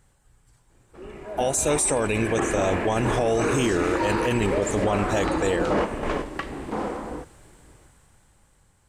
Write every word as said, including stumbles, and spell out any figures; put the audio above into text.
Also starting with the one hole here and ending with the one peg there.